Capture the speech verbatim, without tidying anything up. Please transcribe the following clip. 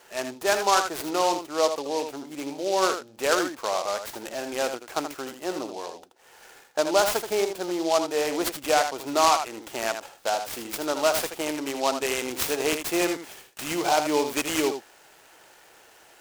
And Denmark is known throughout the world for eating more dairy products than any other country in the world. And Lessa came to me one day, Whiskey Jack was not in camp that season, and Lessa came to me one day and he said, "Hey Tim, do you have your video